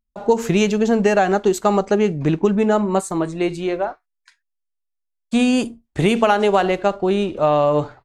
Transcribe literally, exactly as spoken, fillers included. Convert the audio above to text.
आपको free education दे रहा है ना, तो इसका मतलब ये बिल्कुल भी ना मत समझ लीजिएगा कि फ्री पढ़ाने वाले का कोई आ,